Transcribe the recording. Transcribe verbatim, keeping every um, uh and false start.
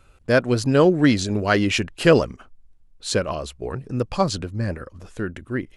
"That was no reason why you should kill him," said Osborne in the positive manner of the third degree.